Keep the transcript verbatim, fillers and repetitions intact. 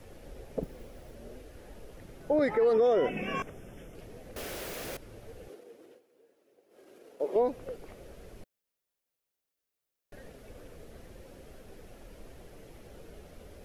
Uy, qué buen gol. Ojo.